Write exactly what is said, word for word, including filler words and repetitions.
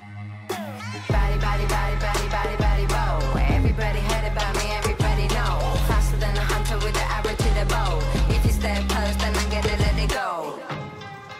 Body, body, body, body, body, body, bow. Everybody heard about me, everybody know. Faster than a hunter with the arrow to the bow. If you step close, then I'm gonna let it go.